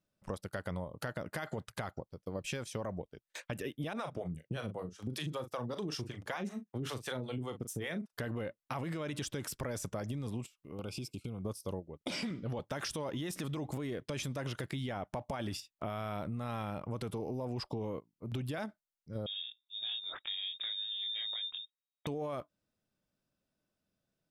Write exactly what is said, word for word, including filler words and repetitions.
Просто как оно, как, как вот, как вот это вообще все работает. Хотя я напомню, я напомню, что в две тысячи двадцать втором году вышел фильм «Казнь», вышел сериал «Нулевой пациент», как бы, а вы говорите, что «Экспресс» — это один из лучших российских фильмов двадцать второго года. Вот, так что, если вдруг вы, точно так же, как и я, попались э, на вот эту ловушку Дудя, э, то...